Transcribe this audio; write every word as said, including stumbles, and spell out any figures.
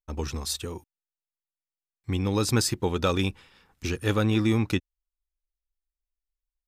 a božnosťou. Minule sme si povedali, že evanjelium, keď